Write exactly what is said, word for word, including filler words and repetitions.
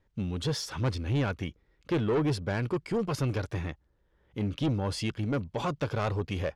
مجھے سمجھ نہیں آتی کہ لوگ اس بینڈ کو کیوں پسند کرتے ہیں۔ ان کی موسیقی میں بہت تکرار ہوتی ہے۔